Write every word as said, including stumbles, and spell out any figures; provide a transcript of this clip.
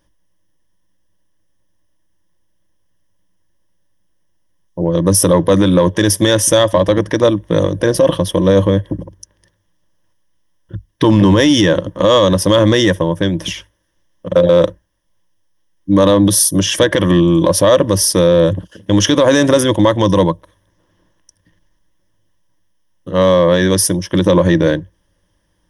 هو بس لو بدل لو التنس مية الساعة فأعتقد كده التنس أرخص ولا إيه يا أخويا؟ تمنمية؟ اه أنا سامعها مية فما فهمتش. آه ما أنا بس مش فاكر الأسعار بس آه المشكلة الوحيدة إن أنت لازم يكون معاك مضربك. اه هي بس مشكلتها الوحيدة يعني.